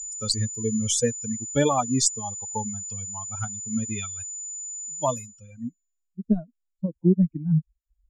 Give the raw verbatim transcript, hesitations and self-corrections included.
siihen tuli myös se, että niin kuin pelaajisto alkoi kommentoimaan vähän niin kuin medialle valintoja. Niin mitä sä oot kuitenkin nähnyt